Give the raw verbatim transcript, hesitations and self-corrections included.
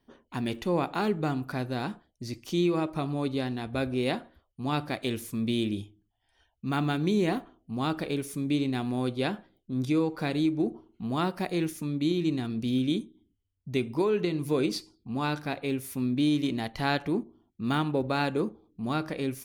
ametoa album kadhaa zikiwa pamoja na Bagea mwaka elfu mbili, Mama Mia mwaka elfu mbili na moja, Njoo Karibu mwaka elfu mbili na mbili, The Golden Voice mwaka elfu mbili na tatu, Mambo Bado mwaka elfu